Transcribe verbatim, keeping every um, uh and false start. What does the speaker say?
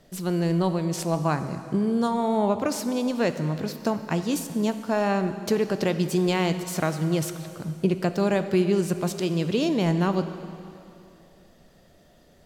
вызванные новыми словами. Но вопрос у меня не в этом. Вопрос в том, а есть некая теория, которая объединяет сразу несколько, или которая появилась за последнее время, и она вот